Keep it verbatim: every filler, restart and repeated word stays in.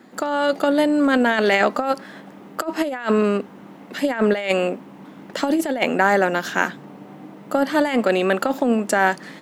ก็ก็เล่นมานานแล้วก็ก็พยายามพยายามแรงเท่าที่จะแรงได้แล้วนะคะก็ถ้าแรงกว่านี้มันก็คงจะ